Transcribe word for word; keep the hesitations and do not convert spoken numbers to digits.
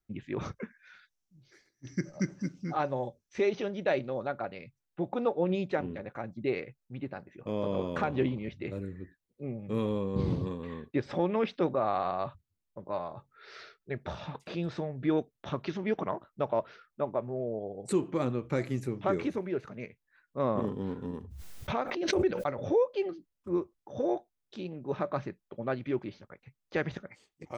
んですよ。あの青春時代のなんかね、僕のお兄ちゃんみたいな感じで見てたんですよ、うん、感情移入して。なるほど。うん、でその人がなんか、ね、パーキンソン病、パーキンソン病かな、なんか、なんかもう、そう、あのパーキンソン病。パーキンソン病ですかね。うんうんうんうん、パーキンソン病の、あのホーキング、ホーキング博士と同じ病気でしたかね。違いましたかね。